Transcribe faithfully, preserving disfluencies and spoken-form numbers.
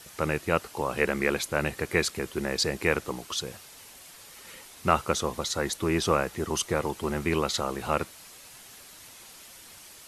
ottaneet jatkoa heidän mielestään ehkä keskeytyneeseen kertomukseen. Nahkasohvassa istui isoäiti ruskearuutuinen villasaali hart...